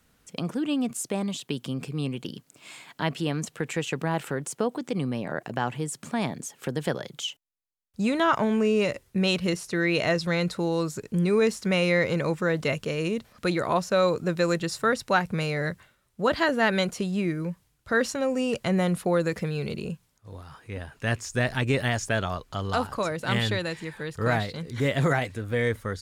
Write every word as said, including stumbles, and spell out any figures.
including its Spanish-speaking community. I P M's Patricia Bradford spoke with the new mayor about his plans for the village. You not only made history as Rantoul's newest mayor in over a decade, but you're also the village's first Black mayor. What has that meant to you personally and then for the community? Wow, yeah, that's that. I get asked that a, a lot. Of course, I'm and, sure that's your first question. Right, yeah, right, the very first